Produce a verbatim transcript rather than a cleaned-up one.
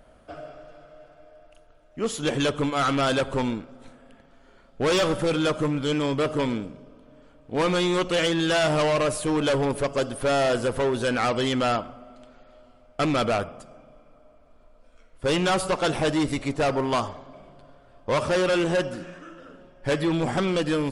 يصلح لكم أعمالكم ويغفر لكم ذنوبكم، ومن يطع الله ورسوله فقد فاز فوزا عظيما. أما بعد، فإن أصدق الحديث كتاب الله، وخير الهدي هدي محمد